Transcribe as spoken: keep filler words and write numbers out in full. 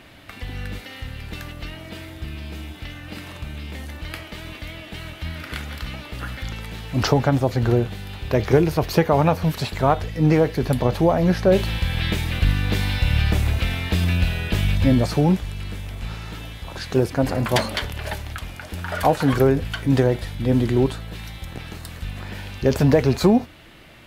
Und schon kann es auf den Grill. Der Grill ist auf ca. hundertfünfzig Grad indirekte Temperatur eingestellt. Ich nehme das Huhn und stelle es ganz einfach auf den Grill indirekt neben die Glut. Jetzt den Deckel zu